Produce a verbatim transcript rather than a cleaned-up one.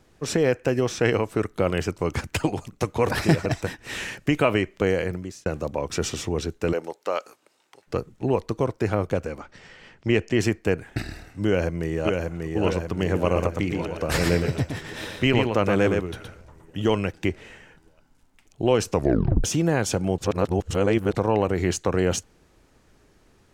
No se, että jos ei ole fyrkkaa, niin sit voi käyttää luottokorttia. Että pikavippejä en missään tapauksessa suosittele, mutta, mutta luottokorttihan on kätevä. Miettii sitten myöhemmin ja, myöhemmin ja ulosottomiehen varalta piilottaa ne levyt. Piilottaa ne levyt jonnekin. Loistavuus. Sinänsä, mutta rollarihistoriasta